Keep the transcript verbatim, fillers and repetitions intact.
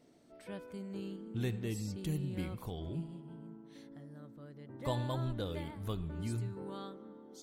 lênh đênh trên biển khổ, còn mong đợi vần dương.